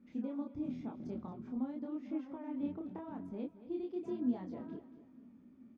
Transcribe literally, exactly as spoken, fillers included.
শীতের মধ্যে সবচেয়ে কম সময়ে দৌড় শেষ করার রেকর্ডটাও আছে হিদেকি মিয়াজাকি।